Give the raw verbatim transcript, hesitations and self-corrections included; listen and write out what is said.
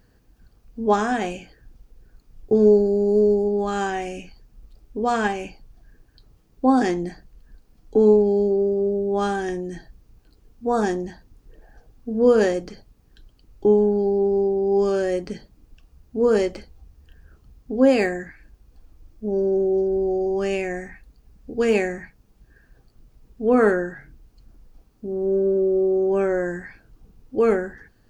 Why? Why? Why? One. One. One. Would. Would. Would. Where? Where? Where? Were. Were. Were.